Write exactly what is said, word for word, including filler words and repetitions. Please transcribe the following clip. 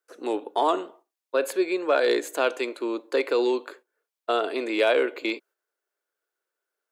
move on, let's begin by starting to take a look uh, in the hierarchy.